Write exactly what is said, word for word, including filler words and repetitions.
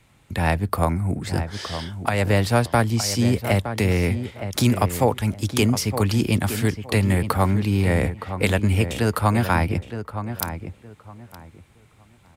der er ved kongehuset. Er ved kongehuset. Og jeg vil altså også bare lige sige, at uh, give en opfordring igen til at gå lige ind og følge den uh, kongelige, uh, eller den hæklede kongerække.